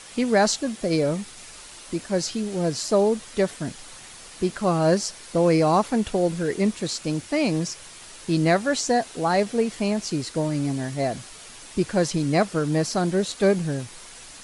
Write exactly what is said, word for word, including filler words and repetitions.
He arrested Theo because he was so different, because, though he often told her interesting things, he never set lively fancies going in her head, because he never misunderstood her.